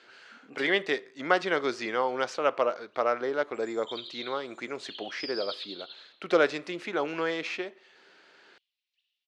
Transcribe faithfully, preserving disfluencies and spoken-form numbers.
Praticamente immagina così, no? Una strada para- parallela con la riga continua in cui non si può uscire dalla fila. Tutta la gente in fila, uno esce,